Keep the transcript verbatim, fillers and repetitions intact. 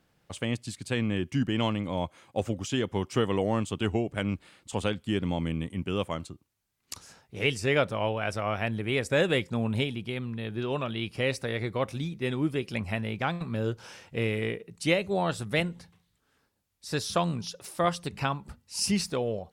fans, de skal tage en uh, dyb indånding og, og fokusere på Trevor Lawrence, og det håb, han trods alt giver dem om en, en bedre fremtid. Ja, helt sikkert, og altså, han leverer stadigvæk nogle helt igennem vidunderlige kast, og jeg kan godt lide den udvikling, han er i gang med. Uh, Jaguars vandt sæsonens første kamp sidste år